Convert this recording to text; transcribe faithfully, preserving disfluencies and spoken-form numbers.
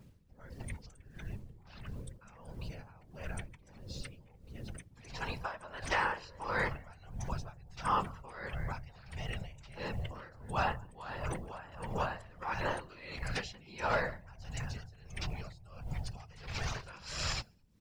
twenty-five on the dashboard. Tom Ford. Hip. What? What? What? What? Rockin' at Louis Christian Dior.